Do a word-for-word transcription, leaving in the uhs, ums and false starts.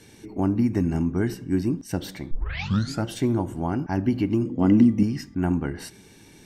only the numbers using substring. Substring of one, I'll be getting only these numbers.